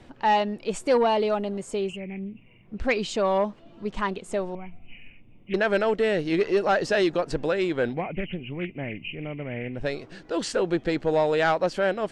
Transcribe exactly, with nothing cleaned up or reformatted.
Um, it's still early on in the season, and I'm pretty sure we can get silverware. You never know, dear. You, like I say, you've got to believe, and what a difference a week makes, you know what I mean? I think there'll still be people all the way out, that's fair enough.